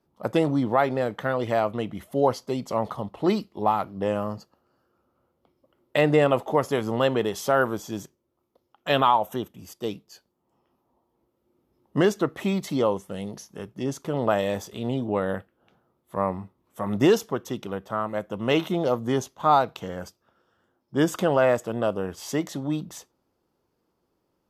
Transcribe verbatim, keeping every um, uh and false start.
I think we right now currently have maybe four states on complete lockdowns. And then, of course, there's limited services in all fifty states. Mister P T O thinks that this can last anywhere from, from this particular time, at the making of this podcast, this can last another six weeks